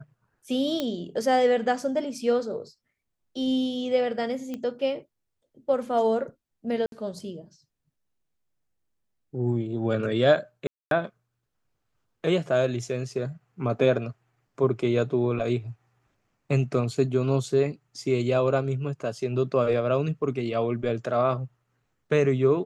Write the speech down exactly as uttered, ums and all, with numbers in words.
Sí, o sea, de verdad son deliciosos. Y de verdad necesito que, por favor, me los consigas. Uy, bueno, ella, ella está de licencia materna porque ella tuvo la hija. Entonces yo no sé si ella ahora mismo está haciendo todavía brownies porque ya volvió al trabajo. Pero yo